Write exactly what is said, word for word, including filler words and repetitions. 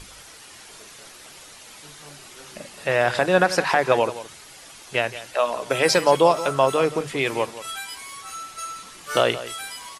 آه، خلينا نفس الحاجة برضه، يعني اه بحيث الموضوع الموضوع يكون فير برضه. طيب